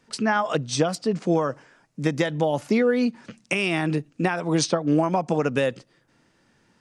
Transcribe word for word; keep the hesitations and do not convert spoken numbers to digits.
now adjusted for the dead ball theory, and now that we're going to start warm up a little bit,